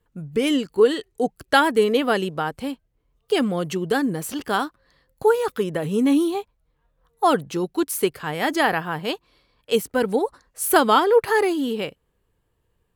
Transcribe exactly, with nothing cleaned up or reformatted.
بالکل اکتا دینے والی بات ہے کہ موجودہ نسل کا کوئی عقیدہ ہی نہیں ہے اور جو کچھ سکھایا جا رہا ہے اس پر وہ سوال اٹھا رہی ہے۔